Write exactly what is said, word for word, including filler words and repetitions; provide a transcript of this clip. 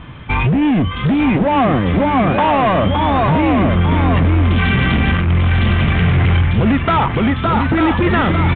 D, D, Y, Y, R, D. Balita, balita, Pilipinas.